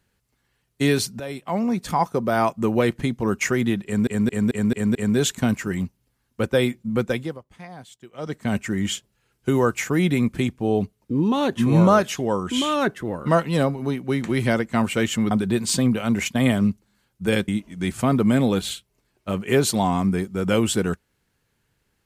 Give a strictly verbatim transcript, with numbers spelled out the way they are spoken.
is they only talk about the way people are treated in the, in the, in the, in the, in, the, in this country, but they but they give a pass to other countries who are treating people much worse. much worse, much worse. You know, we, we, we had a conversation with them that didn't seem to understand that the, the fundamentalists of Islam, the, the those that are